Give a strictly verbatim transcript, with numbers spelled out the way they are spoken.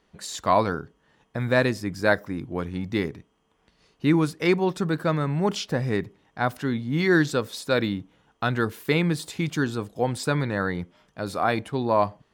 scholar, and that is exactly what he did. He was able to become a mujtahid after years of study under famous teachers of Qom Seminary as Ayatollah